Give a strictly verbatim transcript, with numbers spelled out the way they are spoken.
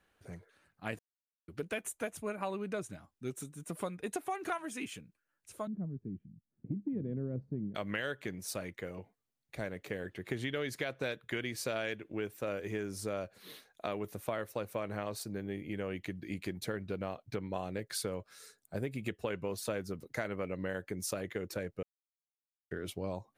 thing. I, but that's that's what Hollywood does now. It's a, it's a fun it's a fun conversation. It's a fun conversation. He'd be an interesting American Psycho kind of character, because you know he's got that goody side with uh, his uh, uh, with the Firefly Funhouse, and then you know he could he can turn de- demonic. So I think he could play both sides of kind of an American Psycho type of character as well.